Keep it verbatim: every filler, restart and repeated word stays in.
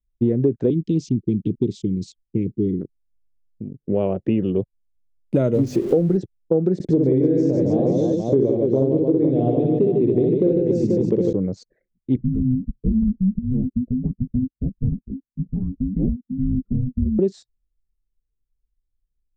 Serían de treinta y cincuenta personas para poder como abatirlo. Claro. Dice, hombres, hombres promedio desarmados, pero actuando coordinadamente de veinte a veinticinco personas. Y hombres